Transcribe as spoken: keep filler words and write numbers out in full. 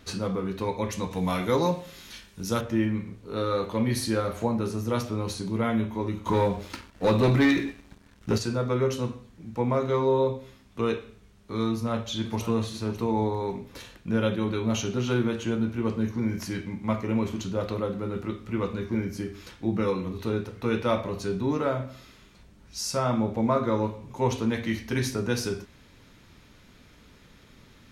Nama bi to očno pomagalo. Zatim Komisija Fonda za zdravstveno osiguranje koliko odobri da se nabavi očno pomagalo, to je znači, pošto se to ne radi ovdje u našoj državi, već u jednoj privatnoj klinici, makar je moj slučaj da ja to radim u jednoj privatnoj klinici u Beogradu. To je, to je ta procedura. Samo pomagalo košta nekih tristo deset